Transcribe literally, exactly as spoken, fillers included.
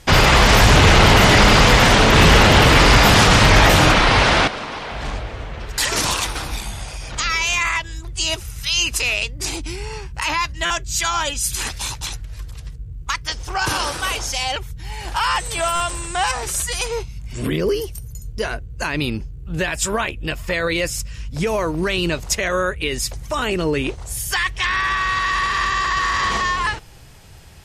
I am defeated. I have no choice but to throw myself on your mercy. Really? Uh, I mean, that's right, Nefarious. Your reign of terror is finally... Sucker!